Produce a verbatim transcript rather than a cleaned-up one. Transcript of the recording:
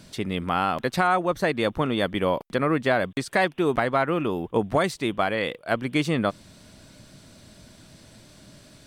ချင်းနေမှာတခြား website တွေဖွင့်လို့ရပြီးတော့ကျွန်တော်တို့ကြားတယ် Skype တို့ Viber တို့လို voice တွေပါတဲ့ application တော့